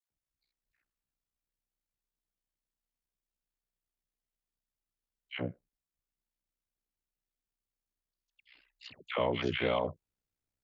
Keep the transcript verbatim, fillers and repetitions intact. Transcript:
Ja. Glaube ich, ja.